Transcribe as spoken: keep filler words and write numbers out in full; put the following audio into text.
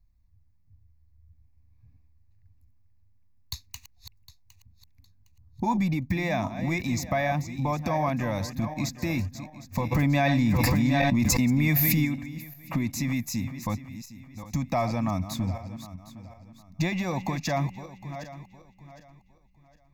Who be the player wey inspire Bolton Wanderers to stay for Premier League with im midfield creativity for two thousand two? J J Okocha.